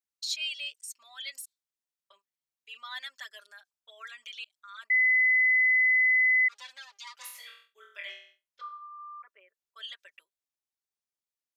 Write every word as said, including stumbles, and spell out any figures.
റഷ്യയിലെ സ്മോലെൻസ്ക് വിമാനം തകർന്ന് പോളണ്ടിലെ ആദ്യ മുതിർന്ന ഉദ്യോഗസ്ഥരും ഉൾപ്പെടെ പേർ കൊല്ലപ്പെട്ടു.